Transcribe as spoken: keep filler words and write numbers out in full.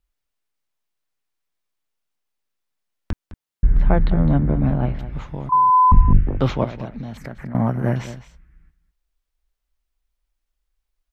It's hard to remember my life before, before I got messed up in all of this.